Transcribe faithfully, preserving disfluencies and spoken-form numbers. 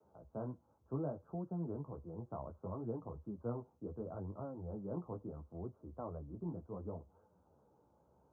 三，除了出生人口减少，死亡人口剧增也对二零二二年人口减幅起到了一定的作用。